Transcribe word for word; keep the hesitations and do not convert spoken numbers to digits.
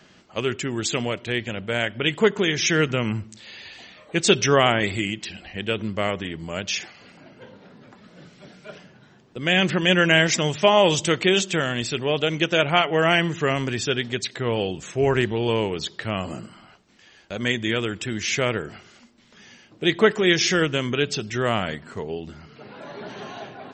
Other two were somewhat taken aback, but he quickly assured them, it's a dry heat. It doesn't bother you much. The man from International Falls took his turn. He said, well, it doesn't get that hot where I'm from, but he said it gets cold. forty below is common. That made the other two shudder. But he quickly assured them, but it's a dry cold.